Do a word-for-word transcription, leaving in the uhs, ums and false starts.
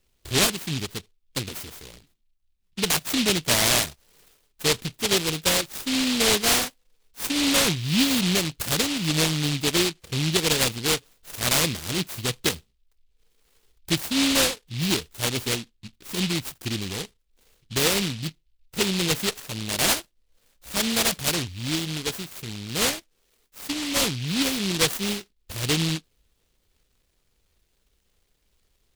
도와줬으면 좋겠던 것이었어요. 근데 마침 보니까 저 북쪽에 보니까 신뢰가 신뢰 위에 있는 다른 유목민족을 공격을 해가지고 사람을 많이 죽였던 그 신뢰 위에, 자 보세요. 샌드위치 그림을요. 맨 밑에 있는 것이 한나라, 한나라 바로 위에 있는 것이 신뢰, 신뢰 위에 있는 것이 다른